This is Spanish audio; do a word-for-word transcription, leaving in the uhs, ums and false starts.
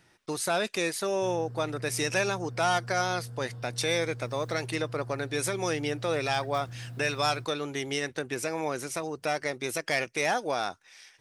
Tú sabes que eso, cuando te sientas en las butacas, pues está chévere, está todo tranquilo, pero cuando empieza el movimiento del agua, del barco, el hundimiento, empiezan a moverse esas butacas, empieza a caerte agua.